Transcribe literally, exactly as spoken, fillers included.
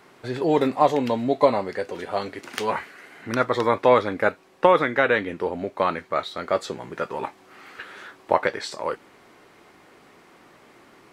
Siis uuden asunnon mukana, mikä tuli hankittua. Minäpäs otan toisen, kä toisen kädenkin tuohon mukaan, niin päässään katsomaan mitä tuolla paketissa on.